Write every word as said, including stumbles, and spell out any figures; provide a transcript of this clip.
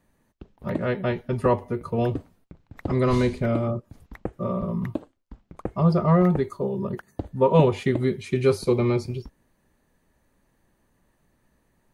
Like I, I dropped the coal. I'm gonna make a um. How is that? How are they called? Like, oh, she she just saw the messages.